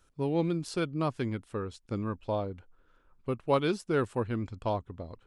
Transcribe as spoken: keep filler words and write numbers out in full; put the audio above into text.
The woman said nothing at first, then replied, "But what is there for him to talk about?